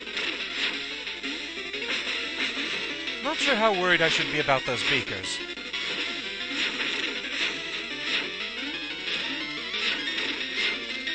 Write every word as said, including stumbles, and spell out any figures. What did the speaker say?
Not sure how worried I should be about those beakers.